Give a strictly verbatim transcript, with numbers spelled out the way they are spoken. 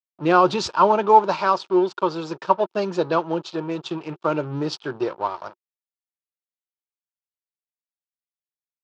Now, just I want to go over the house rules because there's a couple things I don't want you to mention in front of Mister Ditweiler.